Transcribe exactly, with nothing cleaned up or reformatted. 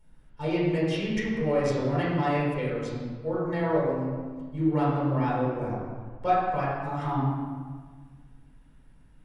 I admit you two boys are running my affairs, and ordinarily you run them rather well. But, but, uh-huh.